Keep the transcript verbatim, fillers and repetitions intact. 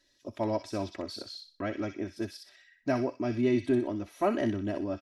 a follow-up sales process, right? Like if it's now what my V A is doing on the front end of networking